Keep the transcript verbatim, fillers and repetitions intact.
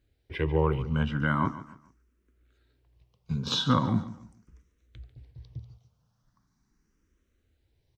which I've already measured out. And so